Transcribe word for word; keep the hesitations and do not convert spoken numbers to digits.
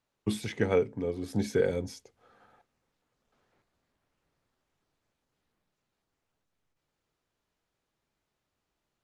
lustig gehalten, also ist nicht sehr ernst.